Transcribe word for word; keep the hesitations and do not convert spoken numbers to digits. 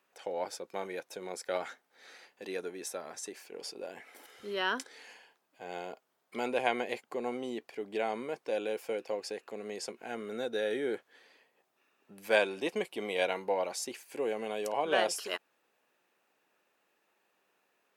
ha så att man vet hur man ska redovisa siffror och sådär. Ja. Eh, men det här med ekonomiprogrammet eller företagsekonomi som ämne, det är ju väldigt mycket mer än bara siffror. Jag menar, jag har läst... Verkligen.